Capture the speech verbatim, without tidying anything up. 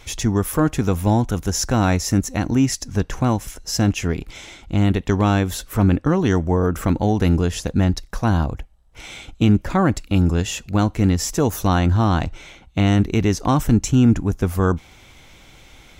to refer to the vault of the sky since at least the twelfth century, and it derives from an earlier word from Old English that meant cloud. In current English, welkin is still flying high, and it is often teamed with the verb